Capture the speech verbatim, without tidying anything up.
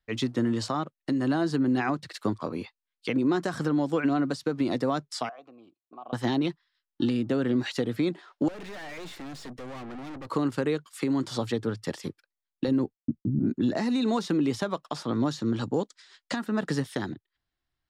جدا اللي صار إنه لازم إن عودتك تكون قوية. يعني ما تأخذ الموضوع إنه أنا بس ببني أدوات تصعدني مرة ثانية لدوري المحترفين وارجع أعيش في نفس الدوام وأنا بكون فريق في منتصف جدول الترتيب. لأنه الأهلي الموسم اللي سبق أصلا موسم الهبوط كان في المركز الثامن،